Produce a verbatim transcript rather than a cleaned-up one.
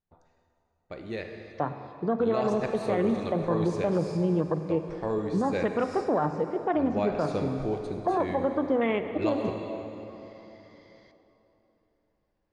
But yeah, No quería last venir episode was on especialista the en conducta en los process. niños The porque no sé, pero process. ¿qué tú haces? ¿Qué tú harías en And esa why it's so situación? important ¿Cómo? Porque tú to tienes, tú love tienes, the